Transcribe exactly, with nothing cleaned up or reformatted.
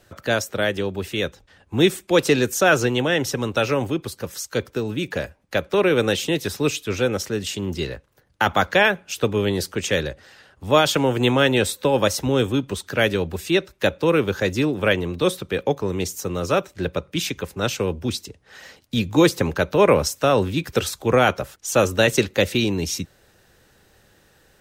Подкаст «Радио Буфет». Мы в поте лица занимаемся монтажом выпусков с Коктейлвика, которые вы начнете слушать уже на следующей неделе. А пока, чтобы вы не скучали, вашему вниманию сто восьмой выпуск «Радио Буфет», который выходил в раннем доступе около месяца назад для подписчиков нашего Бусти, и гостем которого стал Виктор Скуратов, создатель кофейной сети.